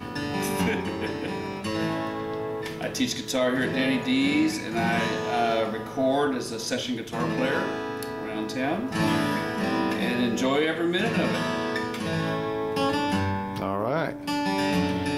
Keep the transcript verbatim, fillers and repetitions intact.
I teach guitar here at Danny D's, and I uh, record as a session guitar player around town, and enjoy every minute of it. All right.